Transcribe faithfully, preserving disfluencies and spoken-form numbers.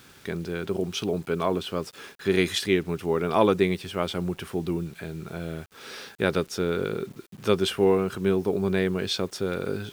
En de, de romslomp en alles wat geregistreerd moet worden. En alle dingetjes waar ze aan moeten voldoen. En uh, ja, dat, uh, dat is voor een gemiddelde ondernemer is dat uh,